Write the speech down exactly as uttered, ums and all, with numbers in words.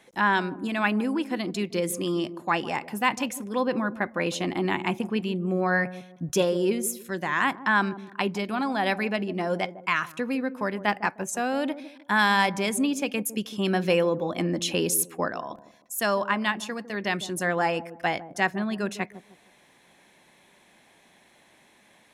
Um, you know, I knew we couldn't do Disney quite yet because that takes a little bit more preparation, and I, I think we need more days for that. Um, I did want to let everybody know that after we recorded that episode, uh, Disney tickets became available in the Chase portal. So I'm not sure what the redemptions are like, but definitely go check